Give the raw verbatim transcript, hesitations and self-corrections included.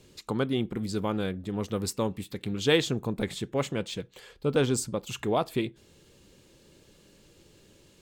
komedie improwizowane, gdzie można wystąpić w takim lżejszym kontekście, pośmiać się, to też jest chyba troszkę łatwiej.